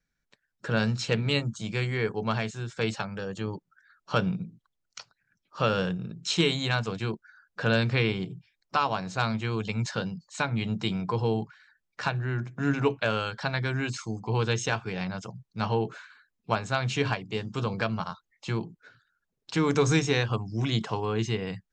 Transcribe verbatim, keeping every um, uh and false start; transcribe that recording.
可能前面几个月我们还是非常的就很很惬意那种，就可能可以大晚上就凌晨上云顶过后看日日落，呃，看那个日出过后再下回来那种，然后晚上去海边不懂干嘛，就就都是一些很无厘头的一些